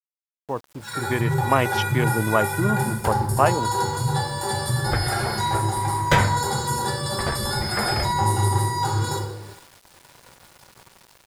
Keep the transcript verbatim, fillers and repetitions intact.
Pode subscrever este mais esquerda no iTunes, no Spotify.